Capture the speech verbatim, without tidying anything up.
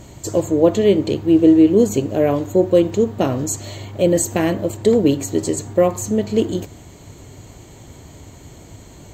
of water intake, we will be losing around four point two pounds in a span of two weeks, which is approximately equal